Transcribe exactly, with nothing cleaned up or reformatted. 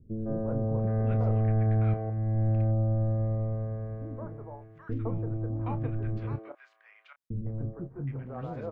First of all, first of all, at the top of this page,